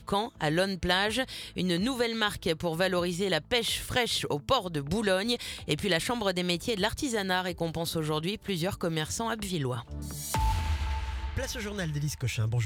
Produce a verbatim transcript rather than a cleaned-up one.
Caen, à Lonne-Plage, une nouvelle marque pour valoriser la pêche fraîche au port de Boulogne. Et puis la Chambre des métiers et de l'artisanat récompense aujourd'hui plusieurs commerçants abbevilleois. Place au journal d'Élise Cochin. Bonjour.